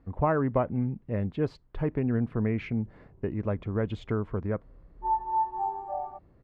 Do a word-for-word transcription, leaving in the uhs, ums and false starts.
inquiry button and just type in your information that you'd like to register for the up